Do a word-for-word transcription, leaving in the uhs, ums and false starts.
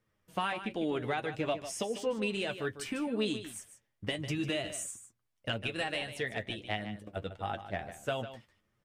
Five people would rather give up social media for two weeks than do this. And I'll give that answer at the end of the podcast. So